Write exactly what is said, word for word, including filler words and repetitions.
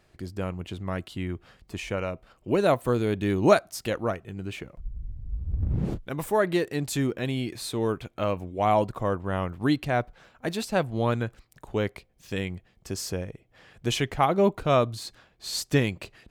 is done, which is my cue to shut up. Without further ado, let's get right into the show. Now, before I get into any sort of wild card round recap, I just have one quick thing to say. The Chicago Cubs stink.